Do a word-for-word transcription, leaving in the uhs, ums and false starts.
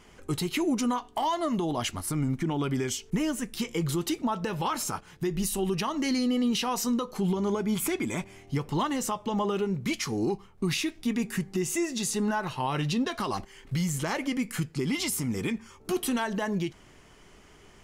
öteki ucuna anında ulaşması mümkün olabilir. Ne yazık ki egzotik madde varsa ve bir solucan deliğinin inşasında kullanılabilse bile yapılan hesaplamaların birçoğu ışık gibi kütlesiz cisimler haricinde kalan bizler gibi kütleli cisimlerin bu tünelden geç